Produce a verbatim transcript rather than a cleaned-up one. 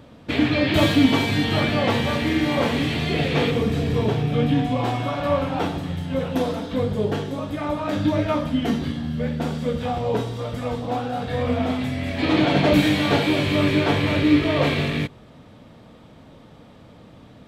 Ogni tua parola nel tuo nascondo guardava i tuoi occhi mentre ascoltavo la troppa alla gola sulla collina tua sogno accanito.